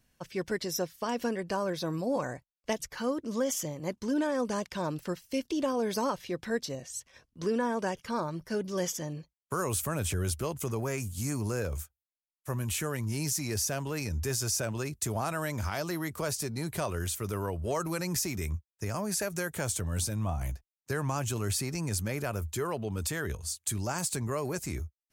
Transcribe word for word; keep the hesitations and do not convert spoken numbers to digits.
off your purchase of five hundred dollars or more. That's code LISTEN at Blue Nile dot com for fifty dollars off your purchase. Blue Nile dot com, code LISTEN. Burrow's furniture is built for the way you live. From ensuring easy assembly and disassembly to honoring highly requested new colors for their award-winning seating, they always have their customers in mind. Their modular seating is made out of durable materials to last and grow with you.